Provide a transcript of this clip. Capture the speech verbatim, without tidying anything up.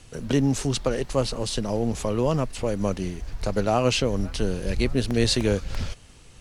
Blindenfußball etwas aus den Augen verloren, habe zwar immer die tabellarische und äh, ergebnismäßige